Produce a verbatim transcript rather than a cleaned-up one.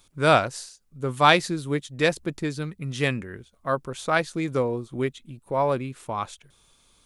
Thus, the vices which despotism engenders are precisely those which equality fosters.